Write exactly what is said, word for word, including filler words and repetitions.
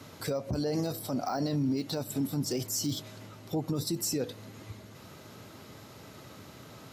Körperlänge von einem Meter fünfundsechzig prognostiziert.